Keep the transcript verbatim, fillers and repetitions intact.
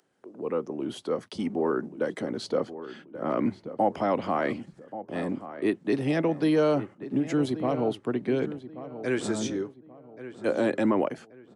what other loose stuff, keyboard, that kind of stuff, um, all piled high, and it it handled the uh, New Jersey potholes pretty good. And it was just you, uh, and my wife.